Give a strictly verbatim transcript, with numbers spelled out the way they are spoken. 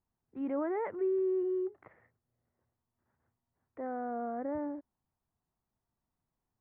You know what that means? Da-da.